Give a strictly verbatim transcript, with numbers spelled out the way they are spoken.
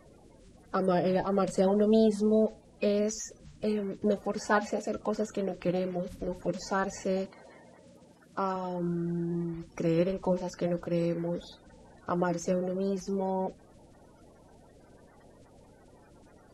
Amar, eh, amarse a uno mismo es em, no forzarse a hacer cosas que no queremos, no forzarse a um, creer en cosas que no creemos. Amarse a uno mismo